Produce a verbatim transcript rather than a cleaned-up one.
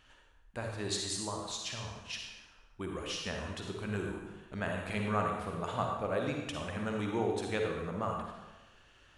That is his last charge. We rushed down to the canoe. A man came running from the hut, but I leaped on him and we rolled together in the mud.